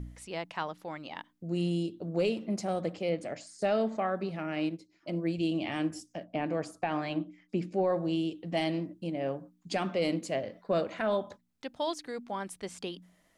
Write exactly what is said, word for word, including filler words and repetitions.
California. We wait until the kids are so far behind in reading and and or spelling before we then, you know, jump in to, quote, help. DePole's group wants the state